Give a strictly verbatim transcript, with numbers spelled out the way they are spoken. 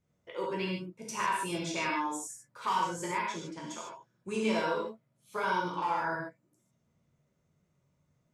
that opening potassium channels causes an action potential. We know from our